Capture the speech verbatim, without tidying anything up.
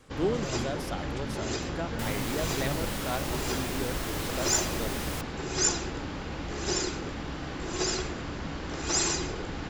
दोन हजार सात वर्सात तिका idea glamour car of the year पुरस्कार फावो जालो.